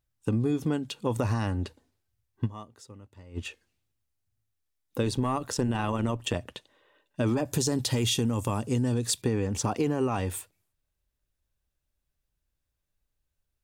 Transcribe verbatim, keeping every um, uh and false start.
The movement of the hand, marks on a page. Those marks are now an object, a representation of our inner experience, our inner life.